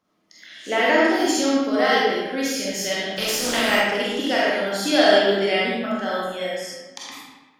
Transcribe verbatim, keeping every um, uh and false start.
La gran tradición coral del Christiansen es una característica reconocida del luteranismo estadounidense.